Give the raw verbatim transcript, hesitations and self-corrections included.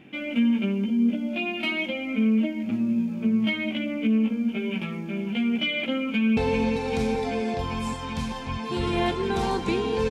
Jedno